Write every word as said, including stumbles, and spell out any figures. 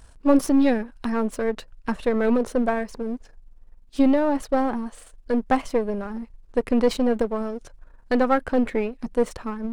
"Monseigneur," I answered, after a moment's embarrassment, "you know as well as, and better than I, the condition of the world, and of our country, at this time.